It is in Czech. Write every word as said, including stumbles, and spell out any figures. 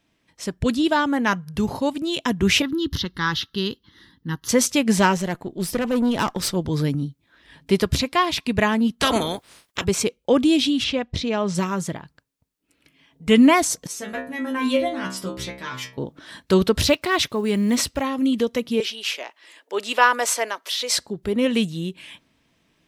se podíváme na duchovní a duševní překážky na cestě k zázraku uzdravení a osvobození. Tyto překážky brání tomu, aby si od Ježíše přijal zázrak. Dnes se mrkneme na jedenáctou překážku. Touto překážkou je nesprávný dotek Ježíše. Podíváme se na tři skupiny lidí,